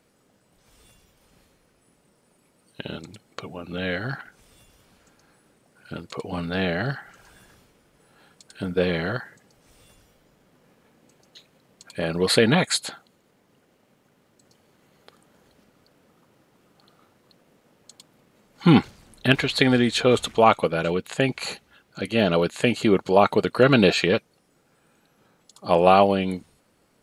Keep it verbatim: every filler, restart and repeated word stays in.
And put one there. And put one there. And there. And we'll say next. Hmm. Interesting that he chose to block with that. I would think, again, I would think he would block with a Grim Initiate, allowing